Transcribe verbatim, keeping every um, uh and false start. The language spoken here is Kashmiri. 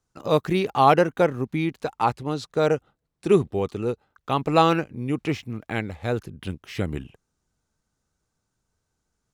ٲخٕری آرڈر کر رِپیٖٹ تہٕ اتھ مَنٛز کر تٕرہ بوتلہٕ Complan nutrition and health drink شٲمِل۔